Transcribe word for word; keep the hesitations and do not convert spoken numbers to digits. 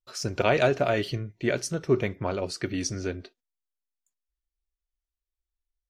sind drei alte Eichen, die als Naturdenkmal ausgewiesen sind.